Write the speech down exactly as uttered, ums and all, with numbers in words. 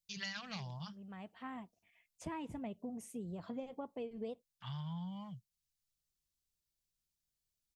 มีแล้วเหรอมีไม้พาดใช่สมัยกรุงศรีอะเขาเรียกว่าไปเวทอ๋อ